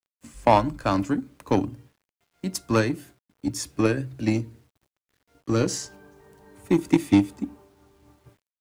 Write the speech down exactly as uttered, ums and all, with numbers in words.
phone country code. It's play, it's play, play plus fifty fifty